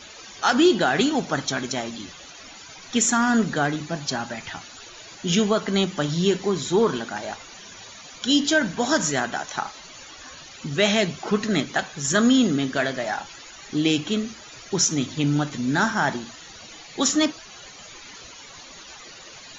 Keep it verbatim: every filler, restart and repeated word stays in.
अभी गाड़ी ऊपर चढ़ जाएगी। किसान गाड़ी पर जा बैठा। युवक ने पहिए को जोर लगाया। कीचड़ बहुत ज्यादा था। वह घुटने तक जमीन में गड़ गया, लेकिन उसने हिम्मत न हारी। उसने